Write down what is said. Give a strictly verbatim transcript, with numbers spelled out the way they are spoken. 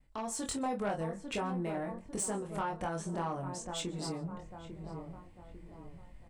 Also to my brother, John Merrick, the sum of five thousand dollars, she resumed.